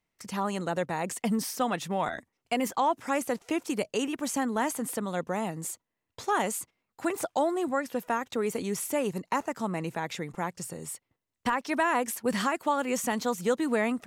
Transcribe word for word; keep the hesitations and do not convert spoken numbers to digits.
Italian leather bags, and so much more. And is all priced at fifty to eighty percent less than similar brands. Plus, Quince only works with factories that use safe and ethical manufacturing practices. Pack your bags with high-quality essentials you'll be wearing